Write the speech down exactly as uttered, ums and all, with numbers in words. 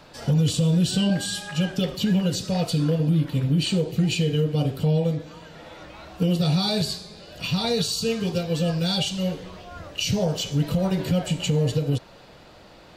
on this song. This song's jumped up two hundred spots in one week, and we sure appreciate everybody calling. It was the highest highest single that was on national charts, recording country charts, that was